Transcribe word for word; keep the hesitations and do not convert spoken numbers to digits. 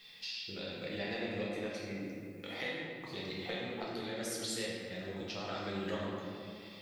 يعني انا دلوقتي دخلي حلو، يعني حلو الحمد لله، بس مش ثابت، يعني ممكن شهر اعمل رقم